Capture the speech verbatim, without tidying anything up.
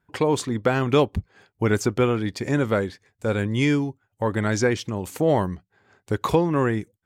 closely bound up with its ability to innovate that a new organizational form, the culinary